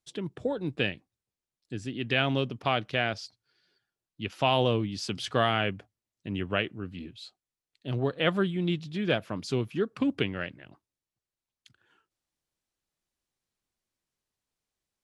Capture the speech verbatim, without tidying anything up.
most important thing is that you download the podcast, you follow, you subscribe, and you write reviews. And wherever you need to do that from. So if you're pooping right now,